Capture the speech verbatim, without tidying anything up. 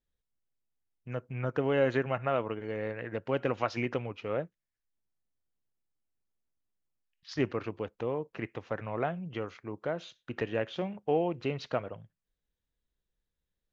No, no te voy a decir más nada porque después te lo facilito mucho, ¿eh? Sí, por supuesto, Christopher Nolan, George Lucas, Peter Jackson o James Cameron.